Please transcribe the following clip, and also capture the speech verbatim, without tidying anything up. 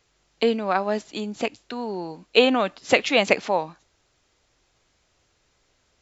Eh no, I was in sec two eh no sec three and sec four